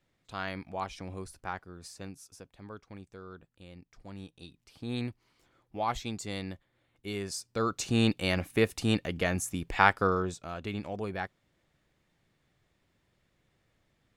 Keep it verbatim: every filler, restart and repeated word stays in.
time Washington will host the Packers since September twenty-third in twenty eighteen. Washington is thirteen and fifteen against the Packers, uh, dating all the way back